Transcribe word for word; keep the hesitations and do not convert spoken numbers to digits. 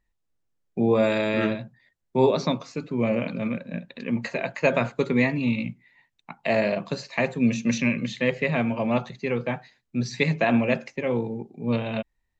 و مم. وهو أصلا قصته لما لما كتبها في كتب يعني، آه، قصة حياته مش مش مش لاقي فيها مغامرات كتيرة وبتاع، بس فيها تأملات كتيرة